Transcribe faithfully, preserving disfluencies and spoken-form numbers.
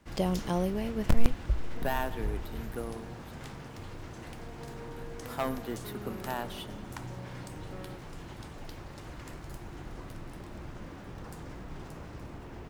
Down alleyway with rain? Battered in gold, pounded to compassion.